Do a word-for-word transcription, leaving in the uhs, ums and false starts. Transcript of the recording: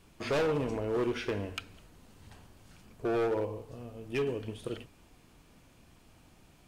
Обжалование моего решения по делу административного.